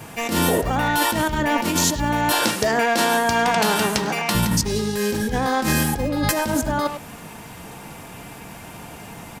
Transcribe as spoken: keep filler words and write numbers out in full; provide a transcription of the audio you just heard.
Huwag pisyada. Tinha um casal